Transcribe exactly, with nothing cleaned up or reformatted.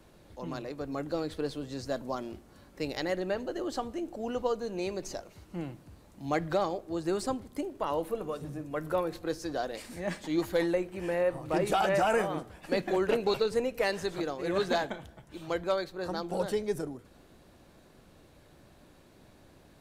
all hmm. my life, but Madgaon Express was just that one thing. And I remember there was something cool about the name itself. Hmm. Madgaon was, there was something powerful about this. Madgaon Express से जा रहे हैं. Yeah. So you felt like कि मैं भाई मैं मैं cold drink बोतल से नहीं can से पी रहा हूँ. It was that. Madgaon Express नाम पहुँचेंगे ज़रूर.